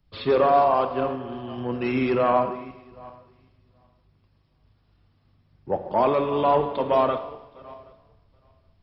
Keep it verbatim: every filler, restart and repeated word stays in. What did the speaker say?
सिराजम मुनीरा। वक़ाल अल्लाहु तबारक